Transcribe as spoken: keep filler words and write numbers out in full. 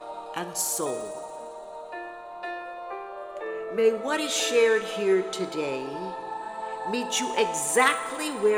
and soul. May what is shared here today meet you exactly where